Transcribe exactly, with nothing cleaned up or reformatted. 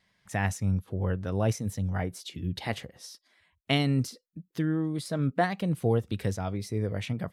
asking for the licensing rights to Tetris. And through some back and forth, because obviously the Russian government